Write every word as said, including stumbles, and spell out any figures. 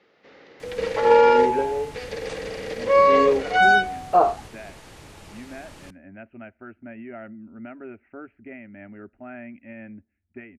That's when I first met you. I remember the first game, man. We were playing in Dayton.